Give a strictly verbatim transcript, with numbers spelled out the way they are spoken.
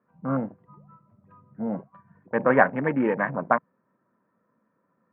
อืม อืม เป็นตัวอย่างที่ไม่ดีเลยนะ เหมือนตั้ง